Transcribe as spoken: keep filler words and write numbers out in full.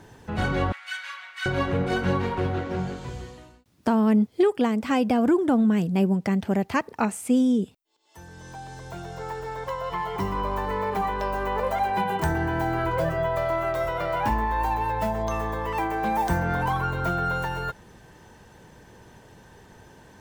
ตอนลูกหลานไทยดาวรุ่งดวงใหม่ในวงการโทรทัศน์ออสซี่